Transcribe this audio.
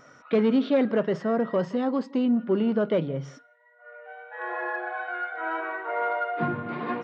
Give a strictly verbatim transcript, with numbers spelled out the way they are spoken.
que dirige el profesor José Agustín Pulido Telles.